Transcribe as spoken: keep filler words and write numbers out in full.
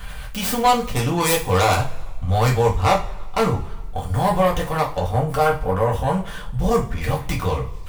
কিছুমান খেলুৱৈয়ে কৰা মই বৰ ভাব আৰু অনবৰতে কৰা অহংকাৰ প্ৰদৰ্শন বৰ বিৰক্তিকৰ